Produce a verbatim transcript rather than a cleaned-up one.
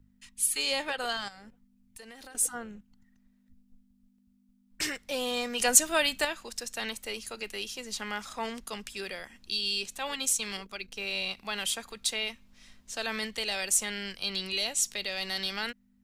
Sí, es verdad. Tenés razón. Eh, mi canción favorita justo está en este disco que te dije, se llama Home Computer. Y está buenísimo porque, bueno, yo escuché solamente la versión en inglés, pero en alemán